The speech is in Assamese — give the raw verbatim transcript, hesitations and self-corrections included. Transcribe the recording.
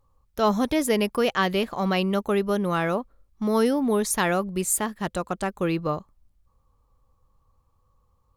তহঁতে যেনেকৈ আদেশ অমান্য কৰিব নোৱাৰ ময়ো মোৰ ছাৰক বিশ্বাসঘাতকতা কৰিব